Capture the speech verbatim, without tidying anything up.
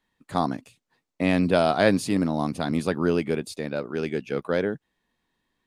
comic. And uh, I hadn't seen him in a long time. He's like really good at stand-up, really good joke writer.